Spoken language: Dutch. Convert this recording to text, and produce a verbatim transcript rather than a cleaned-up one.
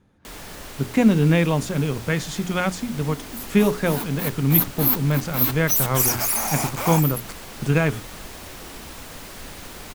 We kennen de Nederlandse en de Europese situatie. Er wordt veel geld in de economie gepompt om mensen aan het werk te houden en te voorkomen dat bedrijven